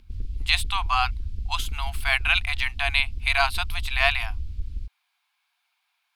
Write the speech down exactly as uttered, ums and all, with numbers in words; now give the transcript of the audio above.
ਜਿਸ ਤੋਂ ਬਾਅਦ ਉਸ ਨੂੰ ਫੈਡਰਲ ਏਜੰਟਾਂ ਨੇ ਹਿਰਾਸਤ ਵਿੱਚ ਲੈ ਲਿਆ।